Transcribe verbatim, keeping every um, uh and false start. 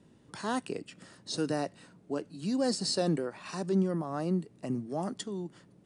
package so that what you as the sender have in your mind and want to